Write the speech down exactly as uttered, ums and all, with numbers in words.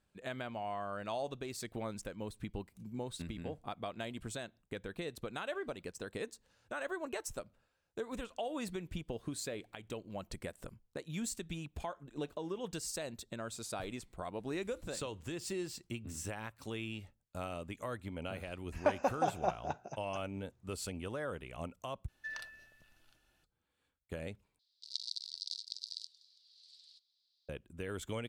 M M R and all the basic ones that most people, most mm-hmm. people, about ninety percent get their kids, but not everybody gets their kids. Not everyone gets them. There, there's always been people who say, I don't want to get them. That used to be part, like a little dissent in our society is probably a good thing. So this is exactly uh, the argument I had with Ray Kurzweil on the singularity, on up. Okay. That there's going to